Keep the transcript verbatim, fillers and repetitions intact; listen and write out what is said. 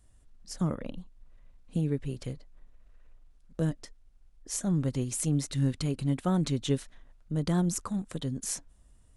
"Sorry," he repeated. "But somebody seems to have taken advantage of Madame's confidence."